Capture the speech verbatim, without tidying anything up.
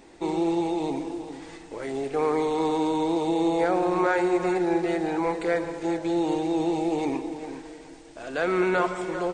ويل يومئذ للمكذبين. ألم نخلق